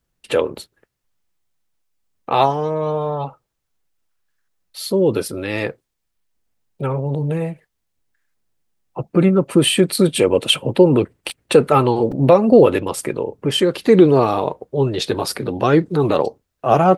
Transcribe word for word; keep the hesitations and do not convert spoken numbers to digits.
来ちゃうんです。ああ、そうですね。なるほどね。アプリのプッシュ通知は私ほとんど切っちゃった、あの、番号は出ますけど、プッシュが来てるのはオンにしてますけど、バイ、なんだろう。アラー